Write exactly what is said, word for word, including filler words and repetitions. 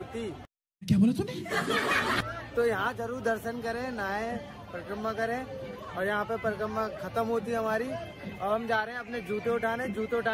क्या बोला तूने? तो यहाँ जरूर दर्शन करें, नहाए, परिक्रमा करें और यहाँ पे परिक्रमा खत्म होती है हमारी और हम जा रहे हैं अपने जूते उठाने जूते उठाने